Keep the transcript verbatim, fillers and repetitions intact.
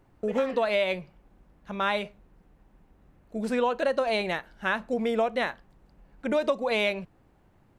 กูพึ่งตัวเองทำไมกูซื้อรถก็ได้ตัวเองเนี่ยฮะกูมีรถเนี่ยก็ด้วยตัวกูเอง